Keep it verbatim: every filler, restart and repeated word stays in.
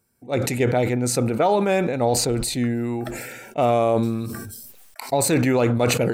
like to get back into some development and also to um, also do like much better